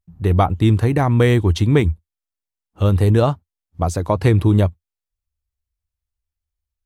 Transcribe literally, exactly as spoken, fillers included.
để bạn tìm thấy đam mê của chính mình. Hơn thế nữa, bạn sẽ có thêm thu nhập.